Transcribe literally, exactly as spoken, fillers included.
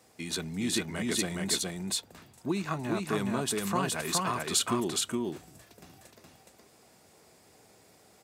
and music and magazines. magazines. We hung out we there hung most out there Fridays, Fridays after school. After school.